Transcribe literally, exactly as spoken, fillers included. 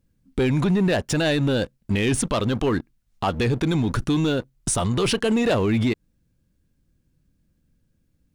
പെൺകുഞ്ഞിന്റെ അച്ഛനായെന്ന് nurse പറഞ്ഞപ്പോൾ അദ്ദേഹത്തിന്റെ മുഖത്തുനിന്ന് സന്തോഷക്കണ്ണീരാ ഒഴുകിയെ.